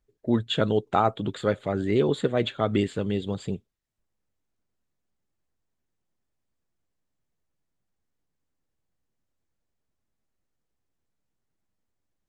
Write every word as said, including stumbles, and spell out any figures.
curte anotar tudo que você vai fazer ou você vai de cabeça mesmo assim?